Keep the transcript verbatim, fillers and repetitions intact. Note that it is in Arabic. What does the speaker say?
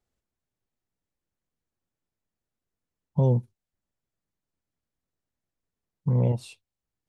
مم. ماشي.